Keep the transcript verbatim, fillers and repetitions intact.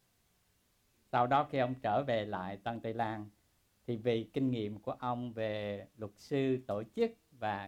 Sau đó khi ông trở về lại Tân Tây Lan, thì vì kinh nghiệm của ông về luật sư, tổ chức và